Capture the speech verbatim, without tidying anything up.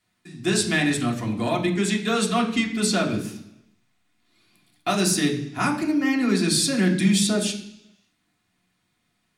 "This man is not from God because he does not keep the Sabbath." Others said, "How can a man who is a sinner do such